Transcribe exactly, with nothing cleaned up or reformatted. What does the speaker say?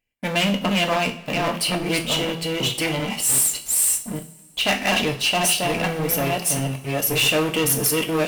Remain upright but not too rigid or stiffness. Check out your chest, your elbows open, your shoulders as it were